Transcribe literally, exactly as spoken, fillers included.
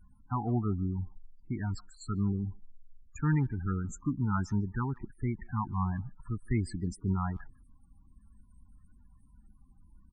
"How old are you?" he asked suddenly, turning to her and scrutinizing the delicate faint outline of her face against the night.